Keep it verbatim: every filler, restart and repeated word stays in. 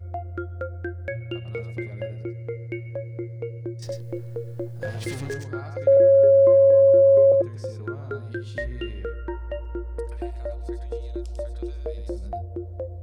A gente fez um churrasco no terceiro ano, a gente